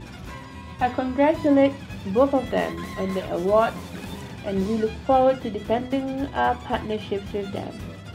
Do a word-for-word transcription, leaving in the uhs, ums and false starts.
I congratulate both of them on the award, and we look forward to defending our partnerships with them.